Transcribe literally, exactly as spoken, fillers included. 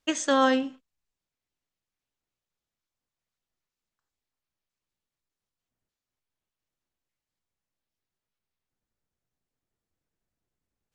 ¿Qué soy?